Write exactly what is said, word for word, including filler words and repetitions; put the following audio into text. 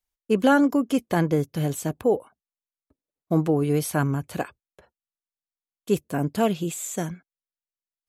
Ibland går Gittan dit och hälsar på. Hon bor ju i samma trapp. Gittan tar hissen.